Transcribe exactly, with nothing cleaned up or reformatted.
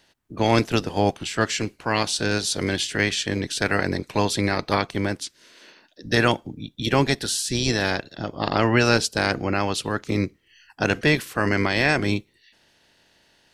going through the whole construction process, administration, et cetera, and then closing out documents. They don't, you don't get to see that. I realized that when I was working at a big firm in Miami,